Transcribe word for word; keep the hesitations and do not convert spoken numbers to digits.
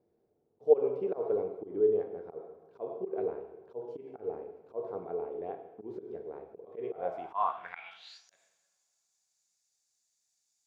คนที่เรากำลังคุยด้วยเนี่ยนะครับเขาพูดอะไรเขาคิดอะไรเขาทำอะไรและรู้สึกอย่างไรแค่นี้ก่อนละสี่ข้อนะครับ